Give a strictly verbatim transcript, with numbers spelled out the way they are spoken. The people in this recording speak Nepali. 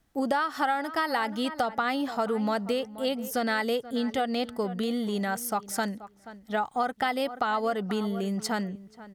उदाहरणका लागि तपाईँहरूमध्ये एकजनाले इन्टरनेटको बिल लिन सक्छन् र अर्काले पावर बिल लिन्छन्।